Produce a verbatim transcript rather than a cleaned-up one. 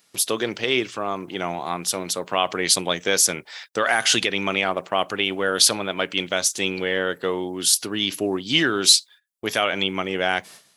still getting paid from, you know, on so-and-so property, something like this, and they're actually getting money out of the property, where someone that might be investing where it goes three, four years without any money back,